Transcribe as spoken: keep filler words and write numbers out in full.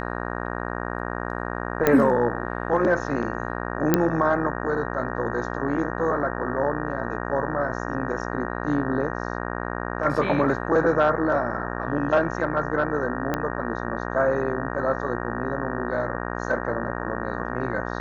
Pero ponle así, un humano puede tanto destruir toda la colonia de formas indescriptibles, tanto sí. como les puede dar la abundancia más grande del mundo cuando se nos cae un pedazo de comida en un lugar cerca de una colonia de hormigas.